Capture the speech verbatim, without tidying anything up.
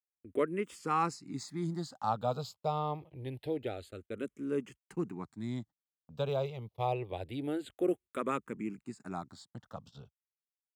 گۄڈٕنِچ ساس عیسوی ہندِس آغازس تام نِنتھوجا سلطنت لٔج تھوٚد وۄتھنہِ، دریائے اِمپھال وادی منٛز کوٚرُکھ کھبا قبیلہٕ کِس علاقس پٮ۪ٹھ قبضہٕ۔